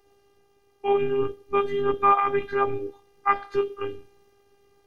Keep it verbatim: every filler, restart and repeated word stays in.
On ne patine pas avec l'amour. Acte un.